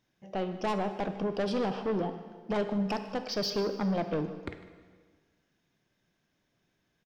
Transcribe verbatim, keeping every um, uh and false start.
caracteritzava per protegir la fulla del contacte excessiu amb la pell.